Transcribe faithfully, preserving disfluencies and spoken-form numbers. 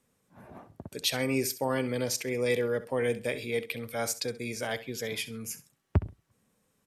The Chinese Foreign Ministry later reported that he had confessed to these accusations.